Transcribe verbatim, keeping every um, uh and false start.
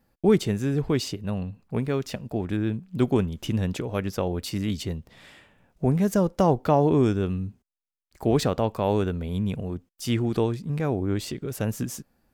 我以前是会写那种，我应该有讲过，就是如果你听很久的话，就知道我其实以前我应该知道到高二的国小到高二的每一年，我几乎都应该我有写个三四十，